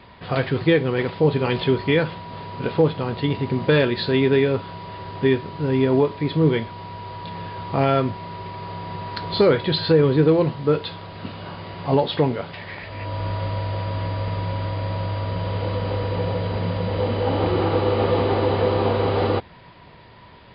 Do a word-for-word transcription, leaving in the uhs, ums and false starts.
five tooth gear. I'm going to make a forty-nine tooth gear. But at forty-nine teeth you can barely see the uh, the, the uh, workpiece moving. Um, so it's just the same as the other one, but a lot stronger.